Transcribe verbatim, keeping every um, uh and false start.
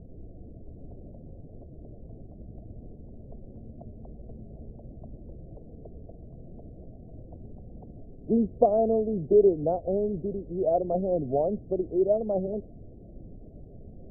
We finally did it. Not only did he eat out of my hand once, but he ate out of my hand